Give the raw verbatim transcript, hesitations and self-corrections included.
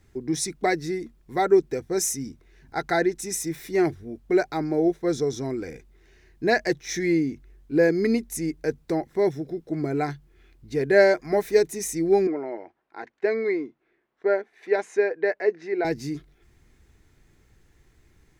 Wòɖu sikpadzi va ɖo teƒe si akaɖiti si fia ŋu kple amewo ƒe zɔzɔ le. Ne ètsoe le miniti etɔ̃ ƒe ŋukuku me la, dze ɖe mɔfiati si woŋlɔ ate ŋui ƒe fiase ɖe edzi la dzi.